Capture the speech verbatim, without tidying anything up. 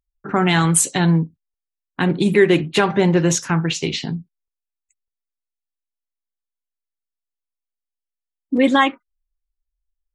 pronouns, and I'm eager to jump into this conversation. We'd like